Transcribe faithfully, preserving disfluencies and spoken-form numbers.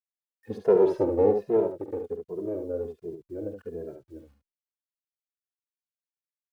Esta descendencia hace que se forme una distribución en generaciones.